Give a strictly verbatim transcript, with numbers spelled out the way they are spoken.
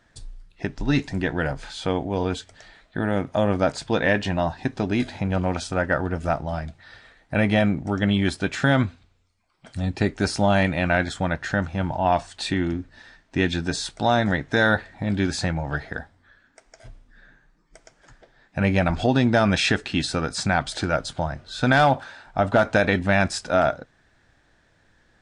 hit delete and get rid of. So we'll just get rid of out of that split edge, and I'll hit delete, and you'll notice that I got rid of that line. And again, we're going to use the trim and take this line, and I just want to trim him off to the edge of this spline right there, and do the same over here. And again, I'm holding down the shift key so that it snaps to that spline. So now I've got that advanced uh,